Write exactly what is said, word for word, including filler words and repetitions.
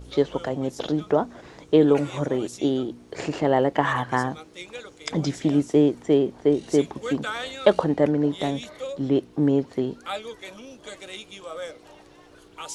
Jesu ka nyetritwa e leng hore e hlihlella le ka hara difili tse tse tse tse putsing e contaminating le metse